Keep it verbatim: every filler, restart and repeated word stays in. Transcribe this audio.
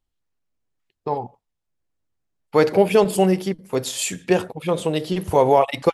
Non. Faut être confiant de son équipe, faut être super confiant de son équipe, faut avoir les codes